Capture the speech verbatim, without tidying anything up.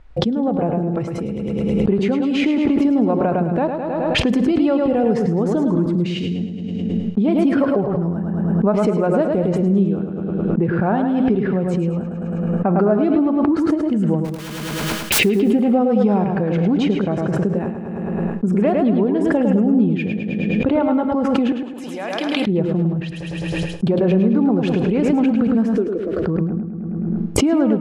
кинул обратно на постель. Причем еще и притянул обратно так, что теперь я упиралась носом в грудь мужчины. Я тихо охнула, во все глаза пялись на нее. Дыхание перехватило, а в голове было пусто и звон. Щеки заливала яркая, жгучая краска стыда. Взгляд невольно скользнул ниже, прямо на плоский живот с ярким рельефом мышц. Я даже не думала, что пресс может быть настолько фактурным. Тело